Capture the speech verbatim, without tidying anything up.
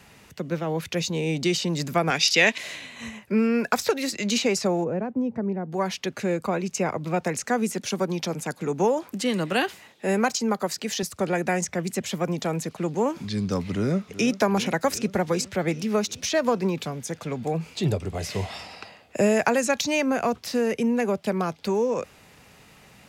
To bywało wcześniej dziesięć dwanaście. A w studiu dzisiaj są radni Kamila Błaszczyk, Koalicja Obywatelska, wiceprzewodnicząca klubu. Dzień dobry. Marcin Makowski, Wszystko dla Gdańska, wiceprzewodniczący klubu. Dzień dobry. I Tomasz Rakowski, Prawo i Sprawiedliwość, przewodniczący klubu. Dzień dobry Państwu. Ale zaczniemy od innego tematu.